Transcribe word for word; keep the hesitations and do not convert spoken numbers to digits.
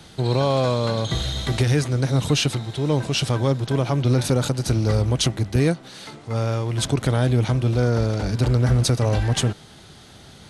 مباراة جهزنا ان احنا نخش في البطوله ونخش في اجواء البطوله. الحمد لله الفرقه خدت الماتش بجديه والسكور كان عالي والحمد لله قدرنا ان احنا نسيطر على الماتش.